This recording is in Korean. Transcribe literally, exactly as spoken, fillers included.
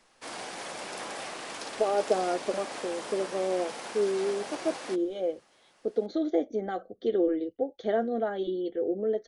맞아, 정확해. 그래서 그 떡볶이에 보통 소세지나 고기를 올리고 계란 후라이를 오믈렛처럼